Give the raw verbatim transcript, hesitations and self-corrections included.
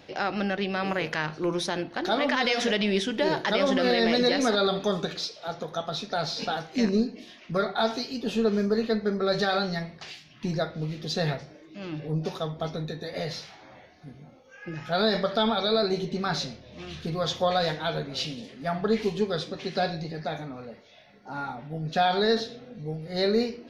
uh, menerima mereka lulusan kan kalau mereka ada yang sudah diwisuda, iya, ada yang sudah menerima ijazah. Menerima dalam konteks atau kapasitas saat ya. ini berarti itu sudah memberikan pembelajaran yang tidak begitu sehat hmm. untuk Kabupaten T T S. Nah. Karena yang pertama adalah legitimasi hmm. kedua sekolah yang ada di sini. Yang berikut juga seperti tadi dikatakan oleh uh, Bung Charles, Bung Eli,